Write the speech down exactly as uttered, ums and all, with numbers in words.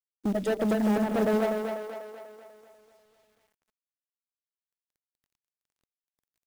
Budget बनाना पड़ेगा।